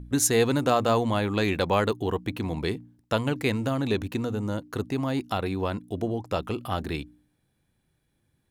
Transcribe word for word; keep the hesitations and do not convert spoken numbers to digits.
ഒരു സേവനദാതാവുമായുള്ള ഇടപാട് ഉറപ്പിക്കും മുമ്പേ തങ്ങൾക്ക് എന്താണ് ലഭിക്കുന്നതെന്ന് കൃത്യമായി അറിയുവാൻ ഉപഭോക്താക്കൾ ആഗ്രഹിക്കുന്നു.